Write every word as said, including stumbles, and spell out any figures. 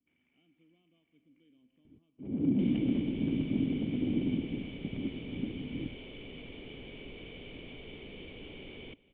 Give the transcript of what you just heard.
And to round off the complete ensemble.